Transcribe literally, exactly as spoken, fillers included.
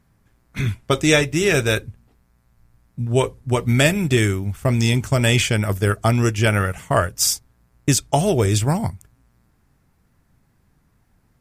But the idea that what what men do from the inclination of their unregenerate hearts is always wrong.